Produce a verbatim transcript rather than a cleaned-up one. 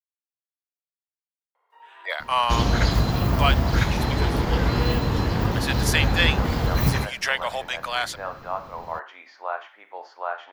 Yeah. Um, but I said the same thing. If you drank a whole big glass of... slash people slash